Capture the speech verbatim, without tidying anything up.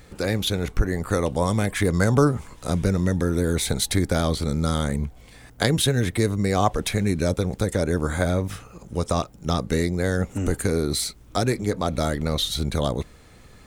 The A M Center is pretty incredible. I'm actually a member. I've been a member there since two thousand nine. A M Center has given me opportunity that I don't think I'd ever have without not being there, mm. because I didn't get my diagnosis until I was